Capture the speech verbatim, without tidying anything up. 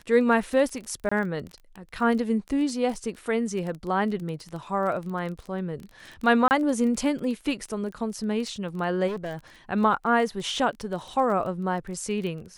During my first experiment, a kind of enthusiastic frenzy had blinded me to the horror of my employment. My mind was intently fixed on the consummation of my labour, and my eyes were shut to the horror of my proceedings.